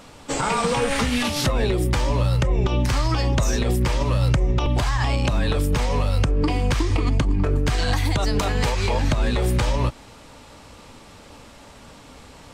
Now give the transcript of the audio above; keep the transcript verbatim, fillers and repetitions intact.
How low can you go? I love Poland. Poland. I love Poland. Why? I love Poland. I don't believe you. I love Poland.